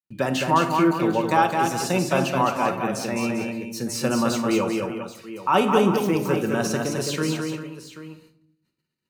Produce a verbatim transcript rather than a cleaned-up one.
benchmark here to look at is the same benchmark I've been saying since cinemas reopened. I don't think the domestic industry